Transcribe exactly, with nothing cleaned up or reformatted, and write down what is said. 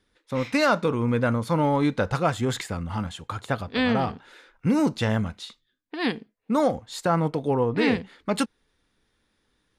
そのテアトル梅田のその言ったら高橋良樹さんの話を書きたかったから、うん、ヌー茶屋町の下のところで、うんまあ、ちょっと